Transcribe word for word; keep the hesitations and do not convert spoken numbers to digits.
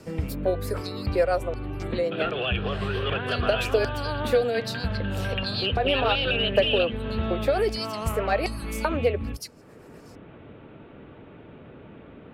по психологии разного явления. Так что это ученые-ученики. И помимо такой ученой деятельности, Мария на самом деле